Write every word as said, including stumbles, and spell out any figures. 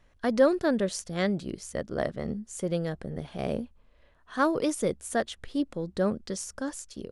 "I don't understand you," said Levin, sitting up in the hay. "How is it such people don't disgust you?"